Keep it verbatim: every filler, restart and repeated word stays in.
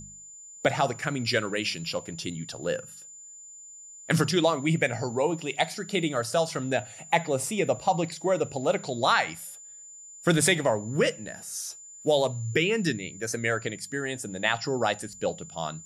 but how the coming generation shall continue to live. And for too long, we have been heroically extricating ourselves from the ecclesia, the public square, the political life, for the sake of our witness, while abandoning this American experience and the natural rights it's built upon